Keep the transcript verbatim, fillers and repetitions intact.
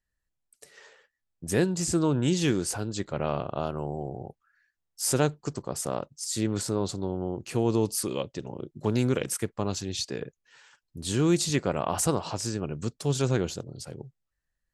前日のにじゅうさんじから、あの、スラックとかさ、チームスのその共同通話っていうのをごにんぐらいつけっぱなしにして、じゅういちじから朝のはちじまでぶっ通しで作業してたのよ、最後。